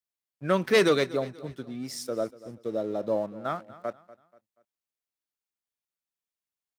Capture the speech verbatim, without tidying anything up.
Non credo che dia un punto di vista dal punto dalla donna, infa